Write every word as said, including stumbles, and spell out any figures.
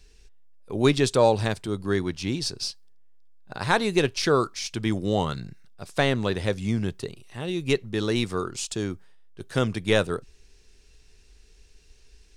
We just all have to agree with Jesus. Uh, how do you get a church to be one, a family to have unity? How do you get believers to, to come together?